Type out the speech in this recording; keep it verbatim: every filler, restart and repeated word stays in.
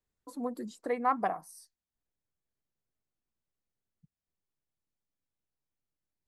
Gosto muito de treinar braço.